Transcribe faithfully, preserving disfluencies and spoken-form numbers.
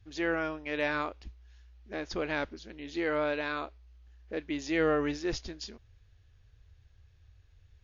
zeroing it out. That's what happens when you zero it out. That'd be zero resistance.